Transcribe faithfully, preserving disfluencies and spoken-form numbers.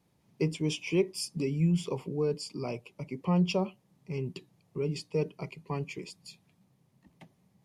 It restricts the use of words like "acupuncture" and "registered acupuncturist".